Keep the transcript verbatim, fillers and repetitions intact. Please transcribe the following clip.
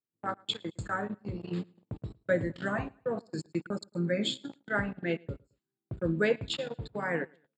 manufacture is currently limited by the drying process because conventional drying methods, from wet gel to aerogel,